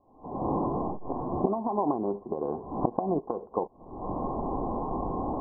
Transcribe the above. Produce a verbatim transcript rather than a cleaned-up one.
When I have all my notes together, I finally start sculpting.